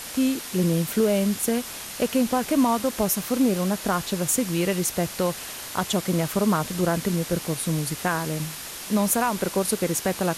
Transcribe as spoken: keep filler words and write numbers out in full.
le mie influenze e che in qualche modo possa fornire una traccia da seguire rispetto a ciò che mi ha formato durante il mio percorso musicale. Non sarà un percorso che rispetta la